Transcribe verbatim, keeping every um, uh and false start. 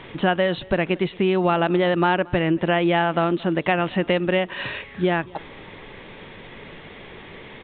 organitzades per aquest estiu a l'Ametlla de Mar per entrar ja doncs, de cara al setembre ja